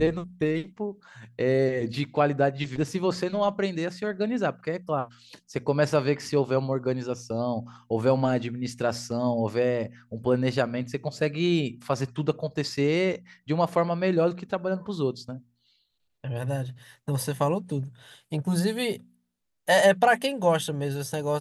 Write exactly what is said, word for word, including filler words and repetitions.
no tempo é, de qualidade de vida se você não aprender a se organizar, porque é claro, você começa a ver que se houver uma organização, houver uma administração, houver um planejamento, você consegue fazer tudo acontecer de uma forma melhor do que trabalhando para os outros, né? É verdade. Então, você falou tudo. Inclusive, é, é para quem gosta mesmo esse negócio